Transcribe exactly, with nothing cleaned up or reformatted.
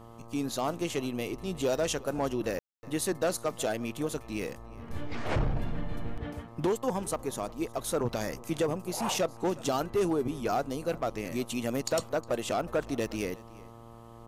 कि इंसान के शरीर में इतनी ज्यादा शक्कर मौजूद है जिससे दस कप चाय मीठी हो सकती है। दोस्तों, हम सबके साथ ये अक्सर होता है कि जब हम किसी शब्द को जानते हुए भी याद नहीं कर पाते हैं, ये चीज हमें तब तक परेशान करती रहती है